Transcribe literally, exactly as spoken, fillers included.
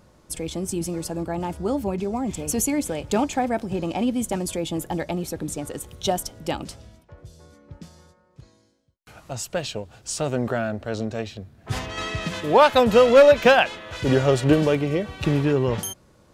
Demonstrations using your Southern Grind knife will void your warranty. So seriously, don't try replicating any of these demonstrations under any circumstances. Just don't. A special Southern Grind presentation. Welcome to Will It Cut? With your host Dune Buggy here. Can you do a little